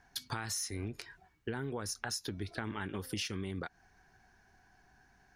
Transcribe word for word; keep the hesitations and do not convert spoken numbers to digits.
After his passing, Lang was asked to become an official member.